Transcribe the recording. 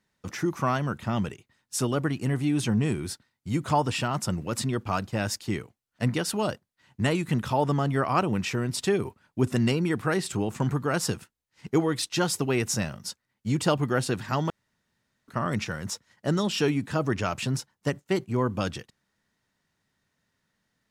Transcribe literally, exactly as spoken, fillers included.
Of true crime or comedy, celebrity interviews or news, you call the shots on what's in your podcast queue. And guess what? Now you can call them on your auto insurance too with the Name Your Price tool from Progressive. It works just the way it sounds. You tell Progressive how much car insurance, and they'll show you coverage options that fit your budget.